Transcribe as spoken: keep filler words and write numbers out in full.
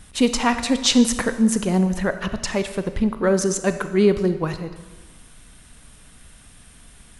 She attacked her chintz curtains again with her appetite for the pink roses agreeably whetted.